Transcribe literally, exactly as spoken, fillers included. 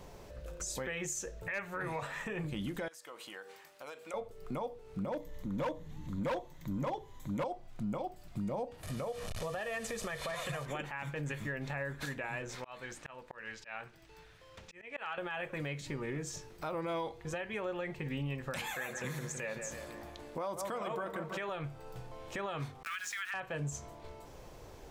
Space Wait. everyone. Okay, you guys go here. And then nope, nope, nope, nope, nope, nope, nope, nope, nope, nope. Well, that answers my question of what happens if your entire crew dies while there's teleporters down. Do you think it automatically makes you lose? I don't know. Because that'd be a little inconvenient for our current circumstance. Well, it's oh, currently oh, broken. Kill him. Kill him. I want to see what happens.